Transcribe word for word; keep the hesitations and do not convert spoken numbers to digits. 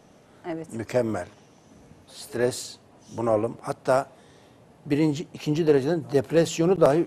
Evet. Mükemmel. Stres, bunalım, hatta birinci, ikinci dereceden depresyonu dahi